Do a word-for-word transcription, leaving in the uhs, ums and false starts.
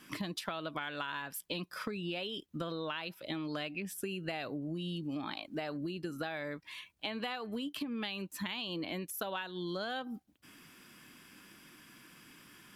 control of our lives and create the life and legacy that we want, that we deserve, and that we can maintain. And so I love